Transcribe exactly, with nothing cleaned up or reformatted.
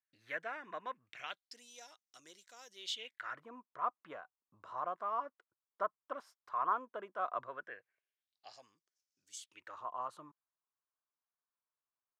यदा मम भ्रात्रीया अमेरिकादेशे कार्यं प्राप्य भारतात् तत्र स्थानान्तरिता अभवत् अहं विस्मितः आसम्।